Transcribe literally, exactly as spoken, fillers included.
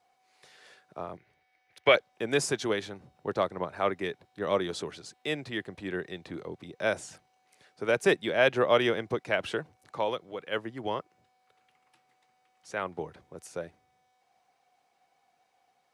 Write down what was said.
Um, but in this situation, we're talking about how to get your audio sources into your computer, into O B S. So that's it. You add your audio input capture. Call it whatever you want. Soundboard, let's say.